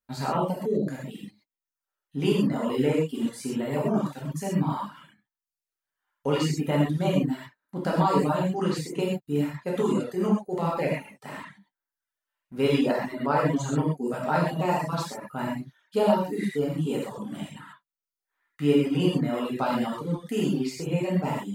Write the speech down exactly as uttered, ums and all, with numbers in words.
alta puukäriin. Linne oli leikkinyt sillä ja unohtanut sen maahan. Olisi pitänyt mennä, mutta Mai vain puristi keppiä ja tuijotti nukkuvaa perhettään. Veli ja hänen vaimonsa nukkuivat aina päät vastakkain, jalat yhteen kietoutuneina. Pieni Linne oli painautunut tiiviisti heidän väliin.